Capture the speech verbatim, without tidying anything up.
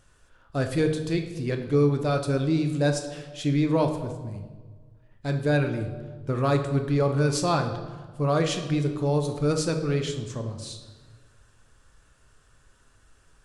I fear to take thee and go without her leave, lest she be wroth with me. And verily, the right would be on her side, for I should be the cause of her separation from us.